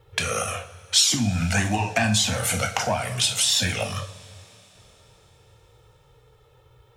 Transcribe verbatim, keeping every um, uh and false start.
Duh. Soon they will answer for the crimes of Salem.